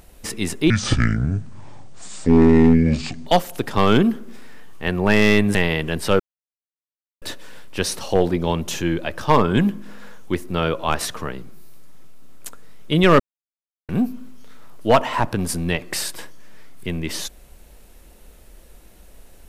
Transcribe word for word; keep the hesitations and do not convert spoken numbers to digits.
is eating falls off the cone and lands and and so just holding on to a cone with no ice cream. In your opinion, what happens next in this?